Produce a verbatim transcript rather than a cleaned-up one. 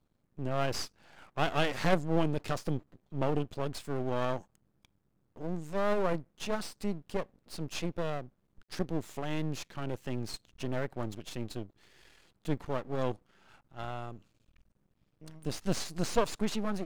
Nice. I, I have worn the custom molded plugs for a while, although I just did get some cheaper triple flange kind of things, generic ones, which seem to do quite well. Um, the, the, the soft squishy ones,